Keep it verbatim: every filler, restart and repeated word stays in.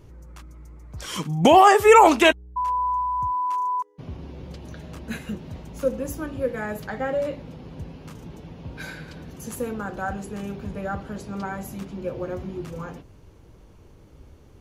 Boy, if you don't get. So this one here, guys, I got it to say my daughter's name because they are personalized, so you can get whatever you want.